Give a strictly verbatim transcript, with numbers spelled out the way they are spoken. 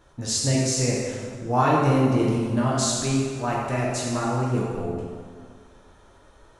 The snake said, "Why then did he not speak like that to my Leopold?"